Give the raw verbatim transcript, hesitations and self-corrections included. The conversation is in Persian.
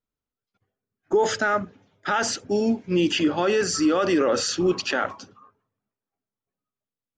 گفتم پس او نیکیهای زیادی را سود کرد.